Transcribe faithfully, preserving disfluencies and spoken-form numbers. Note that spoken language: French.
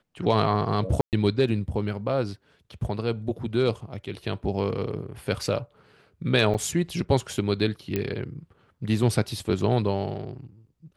Tu vois, un, un premier modèle, une première base qui prendrait beaucoup d'heures à quelqu'un pour euh, faire ça. Mais ensuite, je pense que ce modèle qui est, disons, satisfaisant dans,